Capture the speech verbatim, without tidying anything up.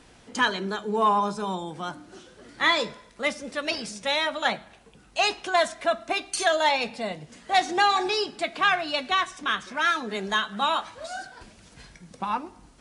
Tell him that war's over. Hey, listen to me, Staveley. Hitler's capitulated. There's no need to carry your gas mask round in that box. Pardon?